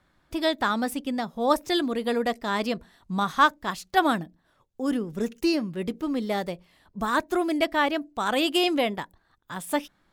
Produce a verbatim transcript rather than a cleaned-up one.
വിദ്യാർത്ഥികൾ താമസിക്കുന്ന ഹോസ്റ്റൽ മുറികളുടെ കാര്യം മഹാകഷ്ടമാണ്. ഒരു വൃത്തിയും വെടിപ്പുമില്ലാതെ, ബാത്റൂമിന്റെ കാര്യം പറയുകയും വേണ്ട, അസഹ്യം.